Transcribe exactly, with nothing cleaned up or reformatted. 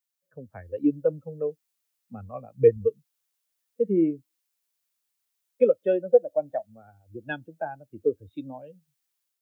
không phải là yên tâm không đâu, mà nó là bền vững. Thế thì cái luật chơi nó rất là quan trọng, mà Việt Nam chúng ta nó thì tôi phải xin nói